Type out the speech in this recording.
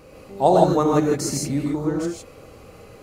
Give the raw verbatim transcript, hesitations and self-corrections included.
All-in-one liquid C P U coolers